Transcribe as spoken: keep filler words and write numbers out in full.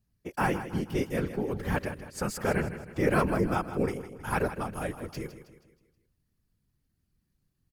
आइपिकेएलको उद्घाटन संस्करण तेह्र मईमा पुणे, भारतमा भएको थियो।